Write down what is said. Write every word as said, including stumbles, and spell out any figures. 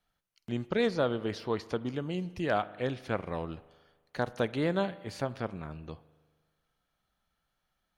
L'impresa aveva i suoi stabilimenti a El Ferrol, Cartagena e San Fernando.